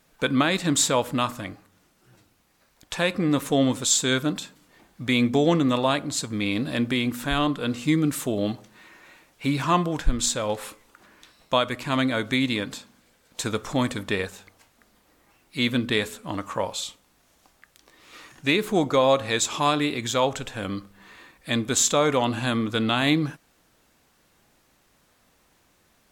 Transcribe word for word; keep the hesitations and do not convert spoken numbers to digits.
but made himself nothing, taking the form of a servant, being born in the likeness of men, and being found in human form, he humbled himself by becoming obedient to the point of death, even death on a cross. Therefore God has highly exalted him and bestowed on him the name